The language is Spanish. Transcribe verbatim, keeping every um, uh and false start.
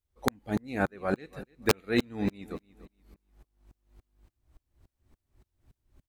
Compañía de Ballet del Reino Unido.